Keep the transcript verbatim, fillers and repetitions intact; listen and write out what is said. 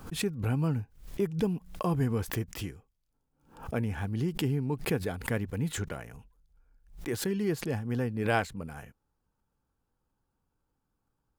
निश्चित भ्रमण एकदम अव्यवस्थित थियो अनि हामीले केही मुख्य जानकारी पनि छुटायौँ, त्यसैले यसले हामीलाई निराश बनायो।